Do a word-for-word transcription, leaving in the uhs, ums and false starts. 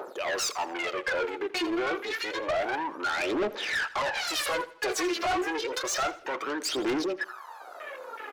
aus Amerika, liebe Kinder, wie viele meinen? Nein. Aber ich fand tatsächlich wahnsinnig interessant, da drin zu lesen,